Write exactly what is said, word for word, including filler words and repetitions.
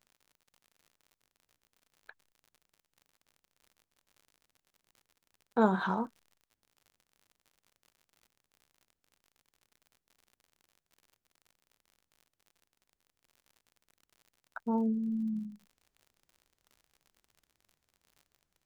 嗯，好。嗯，